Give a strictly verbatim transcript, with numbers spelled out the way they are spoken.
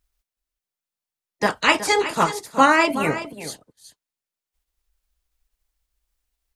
The item costs five euros.